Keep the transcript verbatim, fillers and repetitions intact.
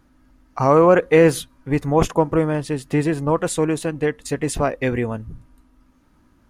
However, as with most compromises, this is not a solution that satisfies everyone.